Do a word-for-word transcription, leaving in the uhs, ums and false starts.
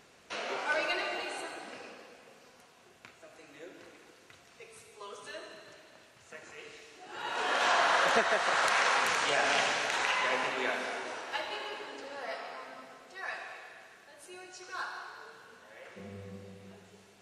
Are we going to play something? Something new? Explosive? Sexy? yeah. yeah, I think we are. I think we can do it. Derek, let's see what you got.